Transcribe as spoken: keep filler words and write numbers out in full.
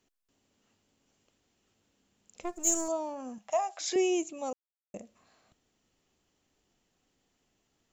как дела, как жизнь малышка